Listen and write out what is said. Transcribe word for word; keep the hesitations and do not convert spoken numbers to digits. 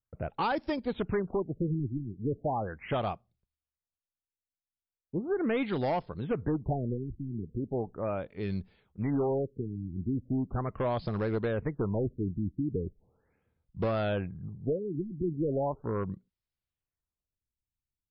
That I think the Supreme Court decision is you're fired. Shut up. This is a major law firm. This is a big time nation that people uh, in New York and D C come across on a regular basis. I think they're mostly D C based, but they're a big law firm.